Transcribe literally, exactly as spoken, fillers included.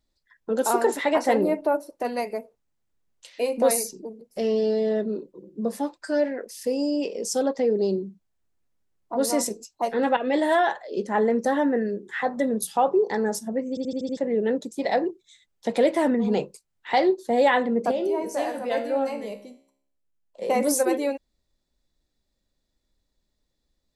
انا كنت بفكر في اه، حاجة عشان هي تانية. بتقعد في التلاجة. ايه طيب بصي، قولي. آم، بفكر في سلطة يوناني. بصي يا الله، ستي، حلو. انا بعملها، اتعلمتها من حد من صحابي. انا صاحبتي دي دي في اليونان كتير قوي، فكلتها من مم. هناك. حلو، فهي طب دي علمتهاني زي ما عايزة زبادي بيعملوها يوناني هناك. أكيد. انت عايزة زبادي بصي، يوناني.